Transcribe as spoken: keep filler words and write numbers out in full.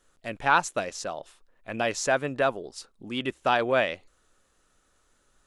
and pass thyself, and thy seven devils leadeth thy way.